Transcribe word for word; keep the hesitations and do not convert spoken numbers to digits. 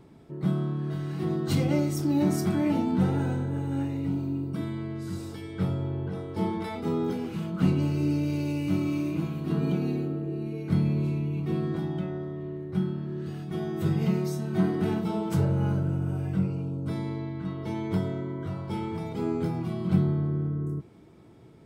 Chase me a spring nights. We facing another time.